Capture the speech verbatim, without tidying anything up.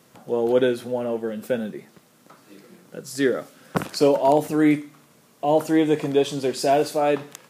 Well, what is one over infinity? That's zero. So all three, all three of the conditions are satisfied.